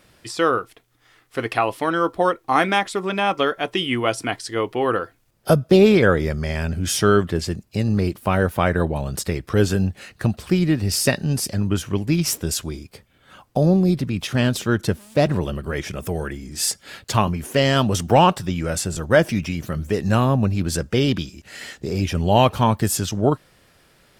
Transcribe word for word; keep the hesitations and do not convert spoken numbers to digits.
served. For the California Report, I'm Max Rivlin-Nadler at the U S Mexico border. A Bay Area man who served as an inmate firefighter while in state prison completed his sentence and was released this week, only to be transferred to federal immigration authorities. Tommy Pham was brought to the U S as a refugee from Vietnam when he was a baby. The Asian Law Caucus is working